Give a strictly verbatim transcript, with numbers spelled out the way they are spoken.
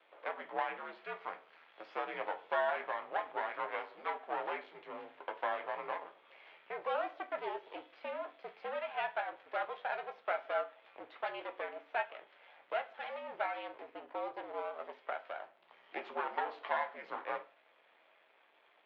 Every grinder is different. The setting of a five on one grinder has no correlation to a five on another. Your goal is to produce a two to two and a half ounce double shot of espresso in twenty to thirty seconds. That timing and volume is the golden rule of espresso. It's where most coffees are at.